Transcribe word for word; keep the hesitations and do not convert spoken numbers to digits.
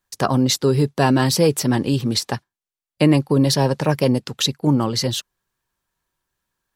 Sitä onnistui hyppäämään seitsemän ihmistä, ennen kuin ne saivat rakennetuksi kunnollisen